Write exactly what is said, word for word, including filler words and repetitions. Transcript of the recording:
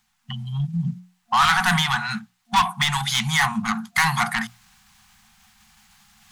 อืมอ๋อแล้วก็จะมีเหมือนพวกเมนูพรีเมียมแบบกั้งผัดกะทิ